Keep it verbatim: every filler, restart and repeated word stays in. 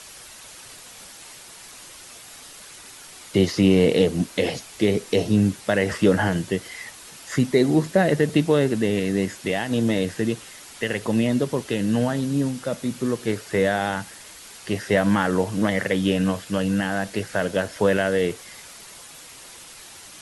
Sí, sí, es, es que es impresionante. Si te gusta este tipo de, de, de, de anime, de serie, te recomiendo porque no hay ni un capítulo que sea, que sea malo, no hay rellenos, no hay nada que salga fuera